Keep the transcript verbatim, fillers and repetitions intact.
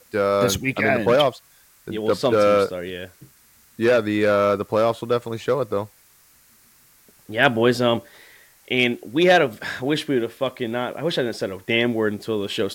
uh, this weekend. I mean, the playoffs. Yeah, well, the, some uh, teams start, yeah. Yeah, the uh, the playoffs will definitely show it, though. Yeah, boys. Um, and we had a. I wish we would have fucking not. I wish I didn't say a damn word until the show